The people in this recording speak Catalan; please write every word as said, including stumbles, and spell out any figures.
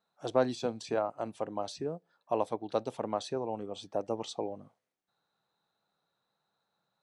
Es va llicenciar en farmàcia a la Facultat de Farmàcia de la Universitat de Barcelona.